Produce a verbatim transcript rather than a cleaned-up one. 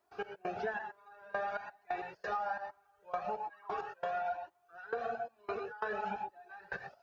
جاءك يسعى وهم عسى فأنت عنه